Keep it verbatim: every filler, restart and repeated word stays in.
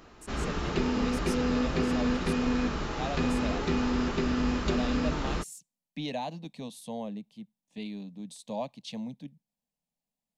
setenta e três por cento universal disco. Cara, dessa era ainda mais pirado do que o som ali que veio do estoque. Tinha muito